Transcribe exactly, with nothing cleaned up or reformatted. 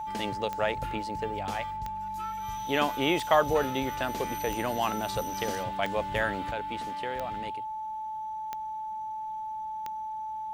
Things look right, appeasing to the eye. You don't you use cardboard to do your template because you don't want to mess up material. If I go up there and cut a piece of material, I'm going to make it